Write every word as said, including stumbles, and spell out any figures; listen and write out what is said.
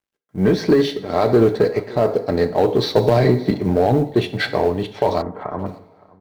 Genüsslich radelte Eckhart an den Autos vorbei, die im morgendlichen Stau nicht vorankamen.